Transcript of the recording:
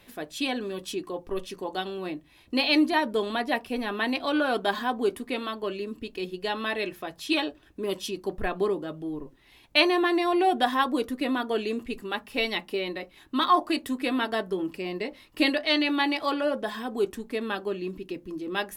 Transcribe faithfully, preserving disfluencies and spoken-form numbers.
fachiel miochiko prochiko gang'wen. Ne en jadhong' ma ja Kenya mane oloyo dhahabu e tuke mag Olympic e higa mar fachiel miochiko praboro gaboro. Ene mane oloyo dhahabu e tuke mag Olympic ma Kenya kende, ma ok e tuke mag adhong' kende, kendo ene mane oloyo dhahabu e tuke mag Olympic e pinje mag